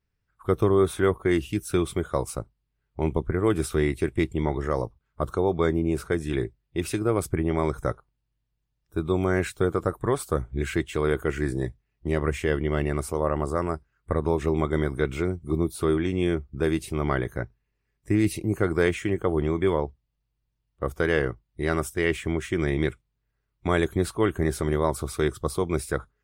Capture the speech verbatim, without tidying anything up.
в которую с легкой ехидцей усмехался. Он по природе своей терпеть не мог жалоб, от кого бы они ни исходили, и всегда воспринимал их так. «Ты думаешь, что это так просто, лишить человека жизни?» Не обращая внимания на слова Рамазана, продолжил Магомед Гаджи гнуть свою линию, давить на Малика. «Ты ведь никогда еще никого не убивал». «Повторяю, я настоящий мужчина, эмир». Малик нисколько не сомневался в своих способностях,